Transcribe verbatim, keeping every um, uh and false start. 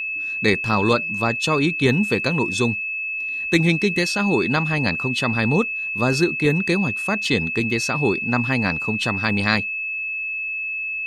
để thảo luận và cho ý kiến về các nội dung tình hình kinh tế xã hội năm hai nghìn không trăm hai mươi mốt và dự kiến kế hoạch phát triển kinh tế xã hội năm hai nghìn không trăm hai mươi hai.